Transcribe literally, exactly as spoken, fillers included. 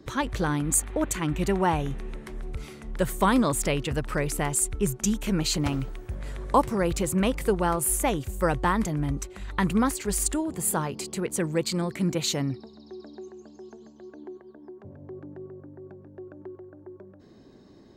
pipelines, or tank it away. The final stage of the process is decommissioning. Operators make the wells safe for abandonment and must restore the site to its original condition.